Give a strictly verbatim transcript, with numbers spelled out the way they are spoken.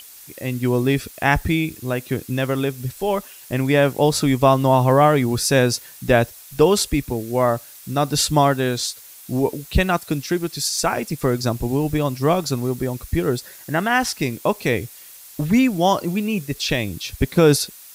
and you will live happy like you never lived before. And we have also Yuval Noah Harari, who says that those people who are not the smartest, who cannot contribute to society, for example, will be on drugs and will be on computers. And I'm asking, okay, we want, we need the change, because